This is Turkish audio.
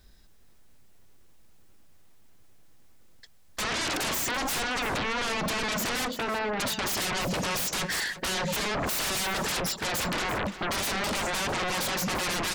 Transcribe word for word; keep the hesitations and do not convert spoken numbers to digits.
Aslında tanıdım, bununla ilgili mesela filmlerin başmasına getirmişti. Film sayılarını takip ettim. Filmi izleyip ondan sonrasında beraber